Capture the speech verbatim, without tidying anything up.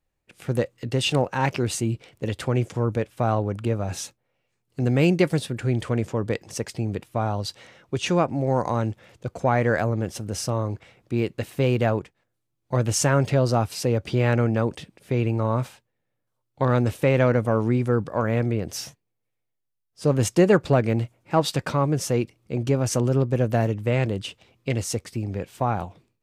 for the additional accuracy that a twenty-four bit file would give us. And the main difference between twenty-four bit and sixteen bit files would show up more on the quieter elements of the song, be it the fade out, or the sound tails off, say, a piano note fading off, or on the fade out of our reverb or ambience. So this dither plugin helps to compensate and give us a little bit of that advantage in a sixteen bit file.